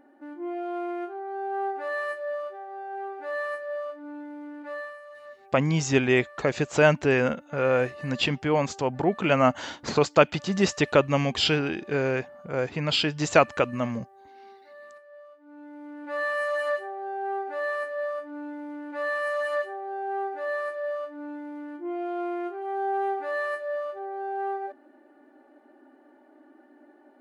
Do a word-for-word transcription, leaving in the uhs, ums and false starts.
Понизили коэффициенты э, на чемпионство Бруклина со ста пятидесяти к одному к ши, э, э, и на шестьдесят к одному.